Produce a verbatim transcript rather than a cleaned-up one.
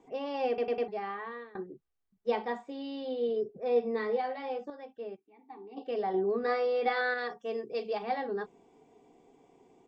Eh, ya, ya casi eh, nadie habla de eso, de que decían también que la luna era, que el viaje a la luna